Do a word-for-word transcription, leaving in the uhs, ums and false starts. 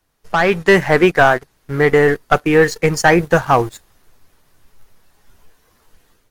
Despite the heavy guard, Midir appears inside the house.